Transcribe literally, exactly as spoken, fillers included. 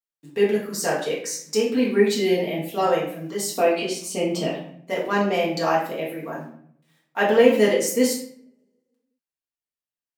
biblical subjects, deeply rooted in and flowing from this focused centre, that one man died for everyone. I believe that it's this